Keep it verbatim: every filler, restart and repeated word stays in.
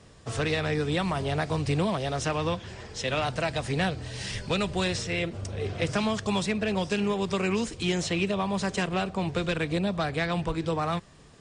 Feria de Mediodía mañana continúa, mañana sábado será la traca final. Bueno, pues eh, estamos como siempre en Hotel Nuevo Torreluz y enseguida vamos a charlar con Pepe Requena para que haga un poquito balance